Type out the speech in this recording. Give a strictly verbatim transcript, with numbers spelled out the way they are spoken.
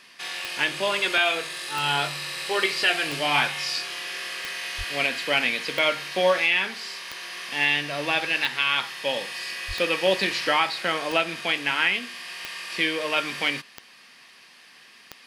I'm pulling about uh, forty-seven watts when it's running. It's about four amps and eleven and a half volts. So the voltage drops from eleven point nine to eleven point five.